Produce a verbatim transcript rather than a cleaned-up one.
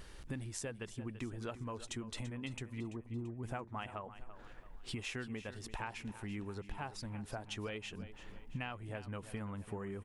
Then he said that he would do his utmost to obtain an interview with you without my help. He assured me that his passion for you was a passing infatuation. Now he has no feeling for you.